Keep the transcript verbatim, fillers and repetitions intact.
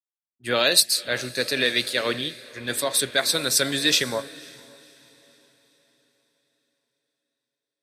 Du reste, ajouta-t-elle avec ironie, je ne force personne à s'amuser chez moi.